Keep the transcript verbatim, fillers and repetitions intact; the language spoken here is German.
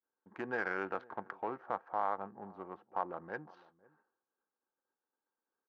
Generell das Kontrollverfahren unseres Parlaments.